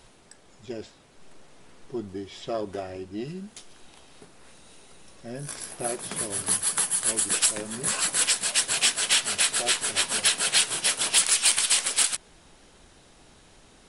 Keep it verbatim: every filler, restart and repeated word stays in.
just put the saw guide in and start sawing. Hold it firmly and start sawing.